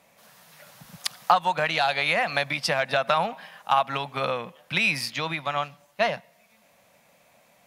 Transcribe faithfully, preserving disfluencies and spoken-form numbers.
अब वो घड़ी आ गई है, मैं पीछे हट जाता हूं। आप लोग प्लीज जो भी वन ऑन क्या या